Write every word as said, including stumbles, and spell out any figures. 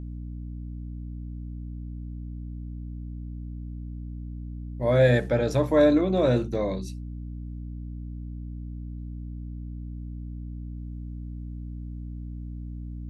Oye, pero eso fue el uno o el dos.